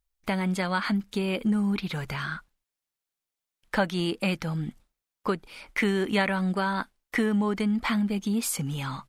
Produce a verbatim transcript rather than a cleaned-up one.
당한 자와 함께 누우리로다. 거기 에돔 곧 그 열왕과 그 모든 방백이 있으며